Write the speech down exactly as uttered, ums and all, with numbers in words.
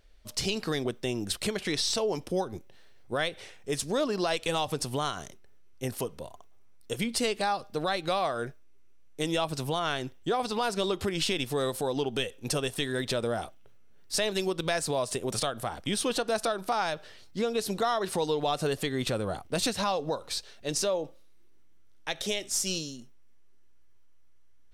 of tinkering with things. Chemistry is so important, right? It's really like an offensive line in football. If you take out the right guard in the offensive line, your offensive line is going to look pretty shitty for, for a little bit until they figure each other out. Same thing with the basketball team, with the starting five. You switch up that starting five, you're going to get some garbage for a little while until they figure each other out. That's just how it works. And so I can't see